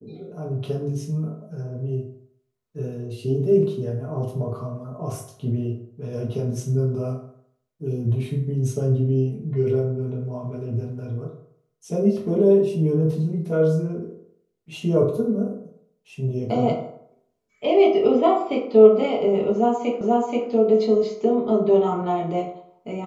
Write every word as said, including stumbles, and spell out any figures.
hani kendisinin e, bir e, şeyi değil ki, yani alt makamı, ast gibi veya kendisinden daha e, düşük bir insan gibi gören, böyle muamele edenler var. Sen hiç böyle şey, yöneticilik tarzı bir şey yaptın mı şimdiye kadar? E, Evet, özel sektörde, e, özel sek özel sektörde çalıştığım e, dönemlerde,